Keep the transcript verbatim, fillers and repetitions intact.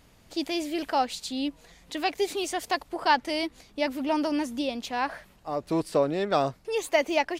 tej z wielkości. Czy faktycznie jest aż tak puchaty, jak wyglądał na zdjęciach? A tu co, nie ma? Niestety, jakoś